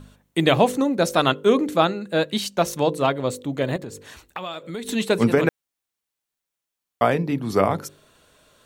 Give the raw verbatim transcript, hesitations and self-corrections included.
In der Hoffnung, dass dann, dann irgendwann äh, ich das Wort sage, was du gerne hättest. Aber möchtest du nicht, dass ich... Und wenn rein, den du sagst?